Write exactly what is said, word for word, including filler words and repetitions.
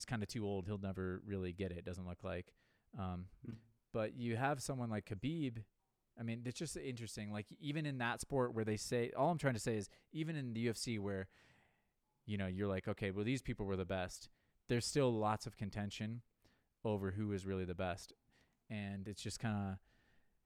it's kind of too old. He'll never really get it. It doesn't look like. Um, mm-hmm. But you have someone like Khabib. I mean, it's just interesting. Like even in that sport where they say, all I'm trying to say is even in the U F C where, you know, you're like, okay, well, these people were the best. There's still lots of contention over who is really the best. And it's just kind of,